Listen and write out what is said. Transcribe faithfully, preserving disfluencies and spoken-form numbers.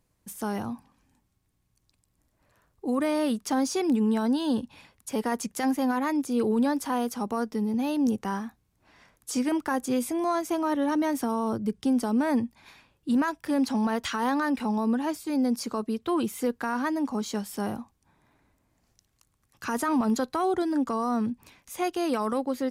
올해 이천십육 년이 제가 직장생활 한 지 오 년 차에 접어드는 해입니다. 지금까지 승무원 생활을 하면서 느낀 점은 이만큼 정말 다양한 경험을 할 수 있는 직업이 또 있을까 하는 것이었어요. 가장 먼저 떠오르는 건 세계 여러 곳을